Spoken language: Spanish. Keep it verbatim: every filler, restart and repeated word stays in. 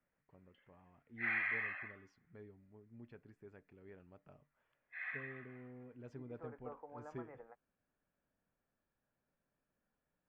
cuando actuaba. Y bueno, al final es, me dio mu- mucha tristeza que lo hubieran matado. Pero la Sí, segunda sobre todo temporada, como la sí, manera en la